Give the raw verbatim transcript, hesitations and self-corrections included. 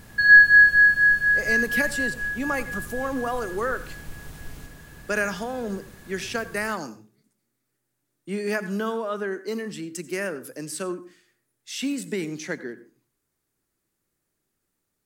And the catch is, you might perform well at work, but at home, you're shut down. You have no other energy to give. And so she's being triggered.